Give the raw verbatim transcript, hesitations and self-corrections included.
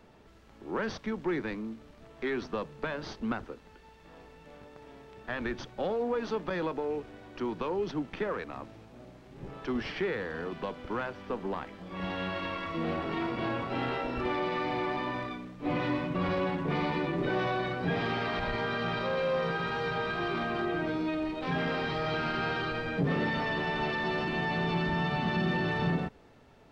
Rescue breathing is the best method. And it's always available to those who care enough to share the breath of life.